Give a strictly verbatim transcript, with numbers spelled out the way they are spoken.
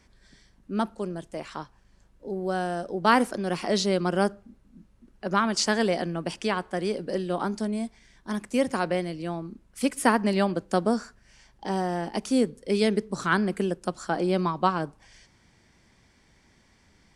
ما بكون مرتاحة، وبعرف انه رح اجي مرات بعمل شغله انه بحكيه على الطريق، بقول له أنتوني انا كتير تعبانه اليوم، فيك تساعدني اليوم بالطبخ؟ اكيد، ايام بيطبخ عنا كل الطبخه، ايام مع بعض.